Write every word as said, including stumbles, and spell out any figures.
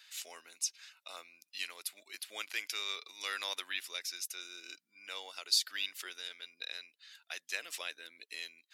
performance. Um, you know, it's it's one thing to learn all the reflexes, to know how to screen for them and, and identify them in